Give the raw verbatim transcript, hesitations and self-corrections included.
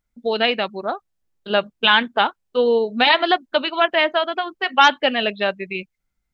पौधा ही था पूरा, मतलब प्लांट था। तो मैं मतलब कभी कभार तो ऐसा होता था उससे बात करने लग जाती थी।